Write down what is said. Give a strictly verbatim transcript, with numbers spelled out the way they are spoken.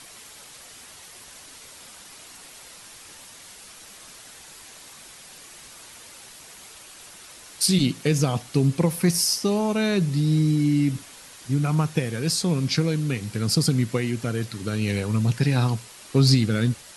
Sì, esatto, un professore di, di una materia, adesso non ce l'ho in mente, non so se mi puoi aiutare tu, Daniele, una materia così, veramente.